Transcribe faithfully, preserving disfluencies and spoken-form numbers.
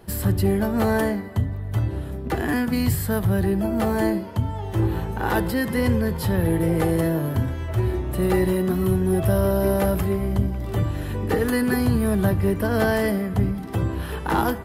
सजना है मैं भी सवरना है, अज दिन चढ़िया तेरे नाम दा वे, दिल नहीं लगता है वे।